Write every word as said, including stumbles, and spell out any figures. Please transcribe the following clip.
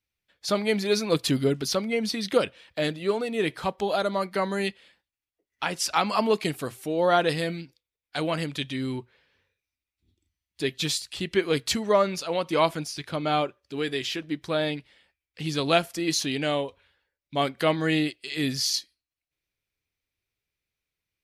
Some games he doesn't look too good, but some games he's good. And you only need a couple out of Montgomery. I, I'm, I'm looking for four out of him. I want him to do, to just keep it like two runs. I want the offense to come out the way they should be playing. He's a lefty, so you know Montgomery is